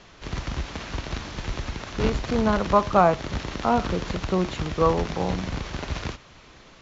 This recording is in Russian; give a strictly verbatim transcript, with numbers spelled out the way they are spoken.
Кристина Орбакайте. Ах, эти тучи в голубом.